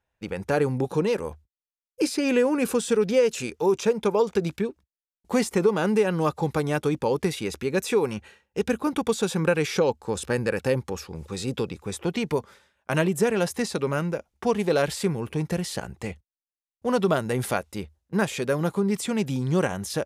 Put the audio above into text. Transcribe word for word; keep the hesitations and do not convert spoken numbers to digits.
diventare un buco nero? E se i leoni fossero dieci o cento volte di più? Queste domande hanno accompagnato ipotesi e spiegazioni, e per quanto possa sembrare sciocco spendere tempo su un quesito di questo tipo, analizzare la stessa domanda può rivelarsi molto interessante. Una domanda, infatti, nasce da una condizione di ignoranza